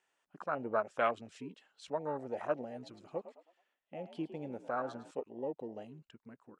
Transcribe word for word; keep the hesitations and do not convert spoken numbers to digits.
I climbed about a thousand feet, swung over the headlands of the Hook, and keeping in the thousand-foot local lane, took my course.